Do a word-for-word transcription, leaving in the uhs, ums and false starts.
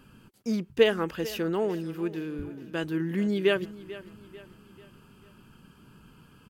hyper impressionnant au niveau de, bah, de l'univers